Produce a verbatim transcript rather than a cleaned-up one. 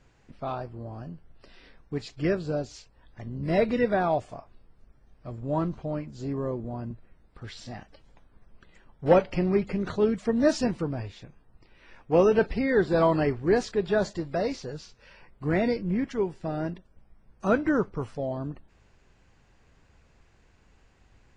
five one, which gives us a negative alpha of one point zero one percent. What can we conclude from this information? Well, it appears that on a risk-adjusted basis, Granite Mutual Fund underperformed